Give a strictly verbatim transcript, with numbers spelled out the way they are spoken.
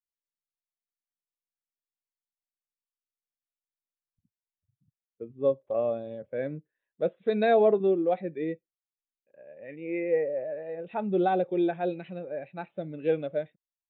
بالضبط آه، يعني فاهم، بس في النهاية برضه الواحد إيه، يعني الحمد لله على كل حال إن إحنا إحنا أحسن من غيرنا فاهم؟